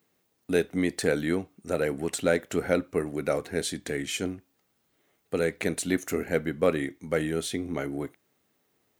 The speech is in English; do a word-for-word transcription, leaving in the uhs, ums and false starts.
Let me tell you that I would like to help her without hesitation, but I can't lift her heavy body by using my whip.